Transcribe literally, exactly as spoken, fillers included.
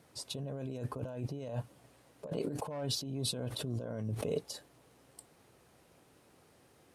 is generally a good idea, but it requires the user to learn a bit.